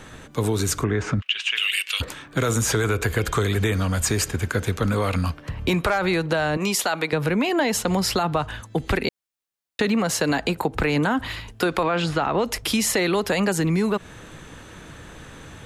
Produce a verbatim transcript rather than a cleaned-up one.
pa vozi s kolesom čez celo leto. Razen seveda takrat, ko je ledeno na cesti, takrat je pa nevarno. In pravijo, da ni slabega vremena, je samo slaba oprema. Šarima se na Ekoprena, to je pa vaš zavod, ki se je lotil enega zanimivega